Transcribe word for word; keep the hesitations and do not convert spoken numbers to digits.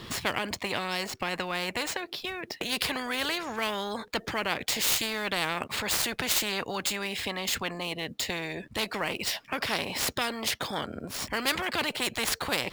for under the eyes, by the way. They're so cute. You can really roll the product to sheer it out for a super sheer or dewy finish when needed too. They're great. Okay, sponge cons. Remember, I got to keep this quick.